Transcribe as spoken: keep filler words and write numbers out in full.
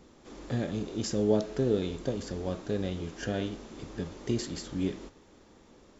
uh it's a water you thought it's a water then you try the taste is weird